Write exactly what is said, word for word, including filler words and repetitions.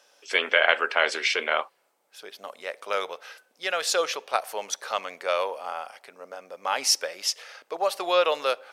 thing that advertisers should know. So it's not yet global. You know, social platforms come and go. Uh, I can remember MySpace. But what's the word on the